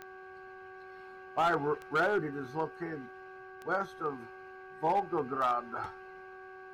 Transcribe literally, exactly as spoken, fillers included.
By road, it is located west of Volgograd.